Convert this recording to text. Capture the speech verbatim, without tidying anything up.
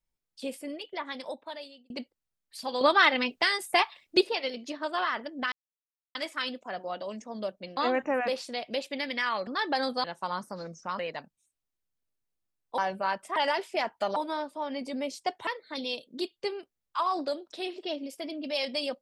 Kesinlikle, hani, o parayı gidip salona vermektense bir kerelik cihaza verdim. Ben neredeyse aynı para bu arada. on üç on dört bin Evet, evet. beş lira beş bine mi ne aldılar? Ben o zaman falan sanırım şu an yedim. Onlar zaten helal fiyattalar. Ondan sonracığıma işte ben, hani, gittim, aldım. Keyifli keyifli istediğim gibi evde yap